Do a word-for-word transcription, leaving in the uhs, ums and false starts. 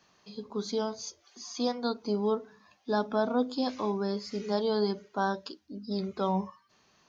Ejecución, siendo Tyburn la parroquia o vecindario de Packington.